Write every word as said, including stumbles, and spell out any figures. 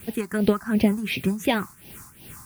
了解更多抗战历史真相。